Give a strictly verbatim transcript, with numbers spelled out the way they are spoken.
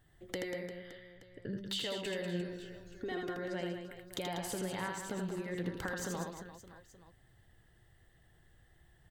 their children members, I guess, and they ask them weird and personal